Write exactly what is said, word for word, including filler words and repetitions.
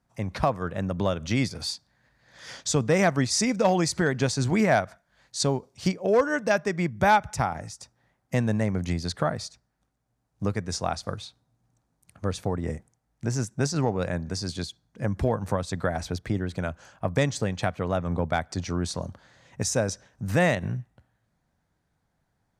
and covered in the blood of Jesus. So they have received the Holy Spirit just as we have. So he ordered that they be baptized in the name of Jesus Christ. Look at this last verse, verse forty-eight. This is, this is where we'll end. This is just important for us to grasp as Peter is going to eventually in chapter eleven go back to Jerusalem. It says, then